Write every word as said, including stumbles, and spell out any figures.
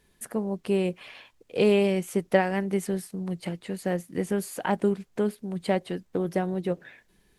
Es como que eh, se tragan de esos muchachos, as- de esos adultos muchachos, los llamo yo,